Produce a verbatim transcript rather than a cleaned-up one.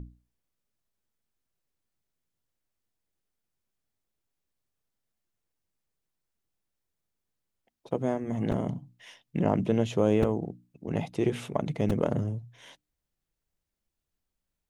طب يا عم احنا نلعب لنا شوية و... ونحترف وبعد كده نبقى